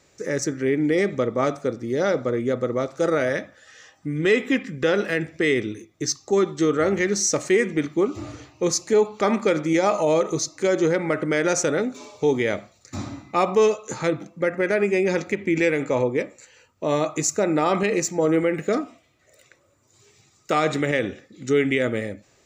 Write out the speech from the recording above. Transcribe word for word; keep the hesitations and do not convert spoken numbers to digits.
Acid rain ने बर्बाद कर दिया, बरैया बर्बाद कर रहा है। Make it dull and pale, इसको जो रंग है जो सफ़ेद बिल्कुल उसको कम कर दिया और उसका जो है मटमैला सा रंग हो गया। अब मटमैला नहीं कहेंगे, हल्के पीले रंग का हो गया। आ, इसका नाम है इस मॉन्यूमेंट का ताजमहल जो इंडिया में है।